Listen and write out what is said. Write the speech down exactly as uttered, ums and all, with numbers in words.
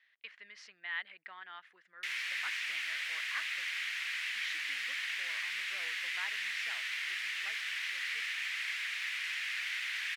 If the missing man had gone off with Maurice the Mustanger or after him, he should be looked for on the road the latter himself would be likely to have taken.